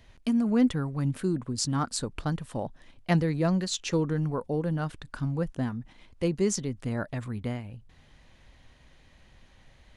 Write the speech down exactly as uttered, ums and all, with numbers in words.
In the winter, when food was not so plentiful, and their youngest children were old enough to come with them, they visited there every day.